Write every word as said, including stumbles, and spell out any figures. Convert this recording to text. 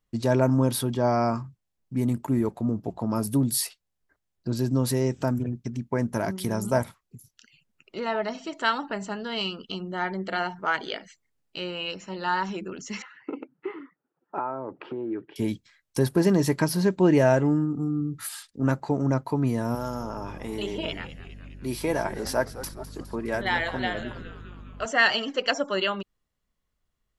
y ya el almuerzo ya viene incluido como un poco más dulce. Entonces no sé también qué tipo de entrada quieras Mm, dar. La verdad es que estábamos pensando en, en dar entradas varias, eh, saladas y dulces. Ah, ok, ok. Entonces, pues en ese caso se podría dar un, un- una, co- una comida Ligera. eh, ligera, exacto. Se podría dar una Claro, comida claro. ligera. O sea, en este caso podría omitir.